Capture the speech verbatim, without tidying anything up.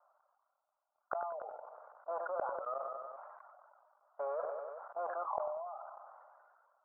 เก้านี่คือหลังสิบนี่คือคอ